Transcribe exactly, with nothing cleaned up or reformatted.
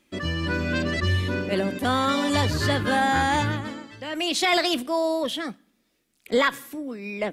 Elle entend la java de Michel Rive-Gauche. La foule